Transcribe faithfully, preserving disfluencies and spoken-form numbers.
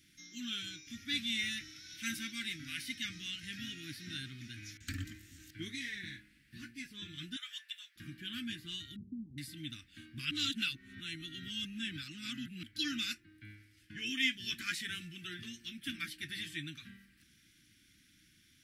오늘 뚝배기에 한 사발이 맛있게 한번 해먹어 보겠습니다, 여러분들. 요게 밖에서 만들어 먹기도 간편하면서 엄청 맛있습니다. 만나이 먹으면 늘 하루 꿀맛. 요리 못하시는 분들도 엄청 맛있게 드실 수 있는 거.